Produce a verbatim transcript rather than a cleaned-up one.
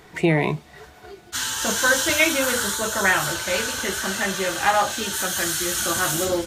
appearing. So first thing I do is just look around, okay? Because sometimes you have adult teeth, sometimes you still have little